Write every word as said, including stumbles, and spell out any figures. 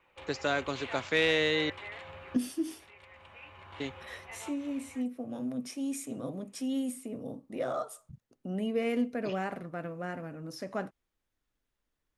que está con su café. Sí. Sí, sí, fumo muchísimo, muchísimo. Dios, un nivel, pero bárbaro, bárbaro. No sé cuánto.